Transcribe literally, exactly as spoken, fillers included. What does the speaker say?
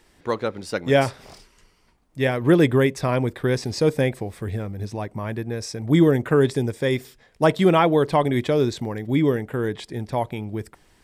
broke up into segments. Yeah. Yeah, really great time with Chris, and so thankful for him and his like-mindedness. And we were encouraged in the faith, like you and I were talking to each other this morning. We were encouraged in talking with